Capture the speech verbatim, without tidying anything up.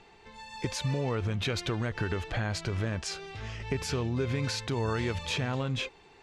It's more than just a record of past events. It's a living story of challenge,